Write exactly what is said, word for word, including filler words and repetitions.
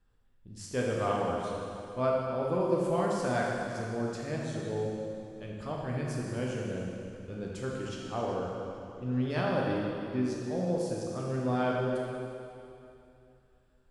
instead of ours. But although the farsakh is a more tangible and comprehensive measurement than the Turkish hour, in reality it is almost as unreliable